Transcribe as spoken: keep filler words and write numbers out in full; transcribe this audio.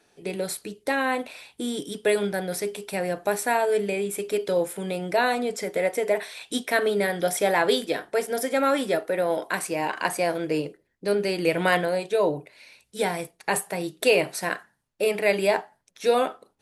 del hospital y, y preguntándose que qué había pasado, él le dice que todo fue un engaño, etcétera, etcétera, y caminando hacia la villa, pues no se llama villa, pero hacia, hacia donde, donde el hermano de Joel, y a- hasta ahí queda, o sea, en realidad yo